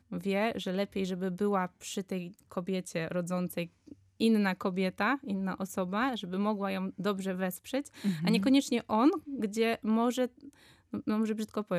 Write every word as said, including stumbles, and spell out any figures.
wie, że lepiej, żeby była przy tej kobiecie rodzącej inna kobieta, inna osoba, żeby mogła ją dobrze wesprzeć, mhm. a niekoniecznie on, gdzie może, no może brzydko powiem,